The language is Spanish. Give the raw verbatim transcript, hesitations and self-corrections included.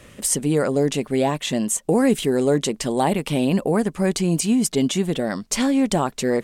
severe allergic reactions, or if you're allergic to lidocaine or the proteins used in Juvederm. Tell your doctor if